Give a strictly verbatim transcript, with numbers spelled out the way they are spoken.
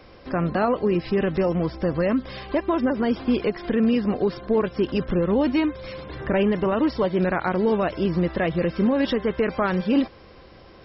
Скандал у ефірі Белмуз-ТВ. Як можна знайти екстремізм у спорті і природі? Країна Білорусь Владимира Орлова і Дмитра Герасимовича тепер по Ангель.